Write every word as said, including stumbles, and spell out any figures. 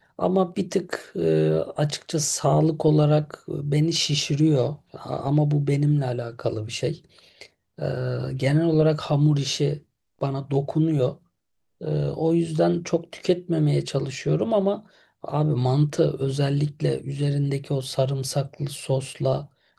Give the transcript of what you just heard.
Ama bir tık e, açıkçası sağlık olarak beni şişiriyor. A- Ama bu benimle alakalı bir şey. E, Genel olarak hamur işi bana dokunuyor. E, o yüzden çok tüketmemeye çalışıyorum ama abi mantı özellikle üzerindeki o sarımsaklı sosla